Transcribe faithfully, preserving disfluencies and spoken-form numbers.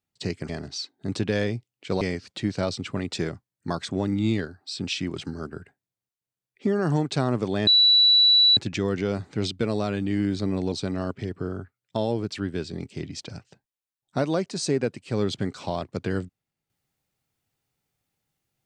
taken Janice, and today, July eighth, two thousand twenty-two, marks one year since she was murdered. Here in our hometown of Atlanta, Georgia, there's been a lot of news on the in our paper, all of it's revisiting Katie's death. I'd like to say that the killer's been caught, but there have